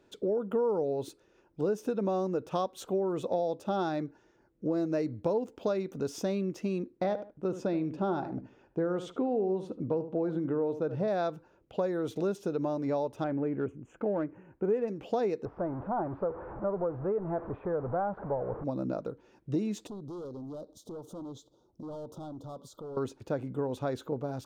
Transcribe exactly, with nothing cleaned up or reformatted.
or girls listed among the top scorers all time when they both play for the same team at the same time. There are schools, both boys and girls, that have players listed among the all-time leaders in scoring, but they didn't play at the same time. So, in other words, they didn't have to share the basketball with one another. These two did, and yet still finished the all-time top scorers, Kentucky girls high school basketball.